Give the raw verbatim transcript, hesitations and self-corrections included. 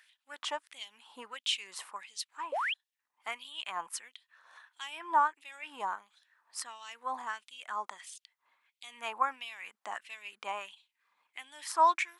which of them he would choose for his wife. And he answered, I am not very young, so I will have the eldest. And they were married that very day. And the soldier